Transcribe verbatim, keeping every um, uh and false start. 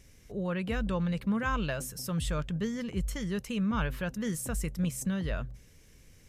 åriga Dominic Morales som kört bil i tio timmar för att visa sitt missnöje.